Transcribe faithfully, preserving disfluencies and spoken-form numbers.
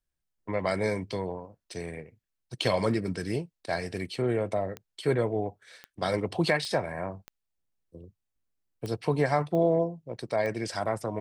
정말 많은 또 이제 특히 어머니분들이 이제 아이들을 키우려다 키우려고 많은 걸 포기하시잖아요. 음. 그래서 포기하고 어쨌든 아이들이 자라서 뭐